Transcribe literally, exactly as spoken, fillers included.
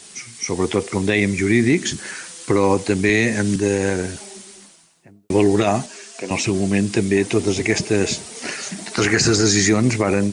sobretot, com dèiem, jurídics, però també hem de, hem de valorar que en el seu moment també totes aquestes, totes aquestes decisions varen